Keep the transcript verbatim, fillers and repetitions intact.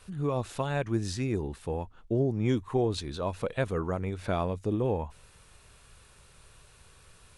who are fired with zeal for all new causes are forever running afoul of the law.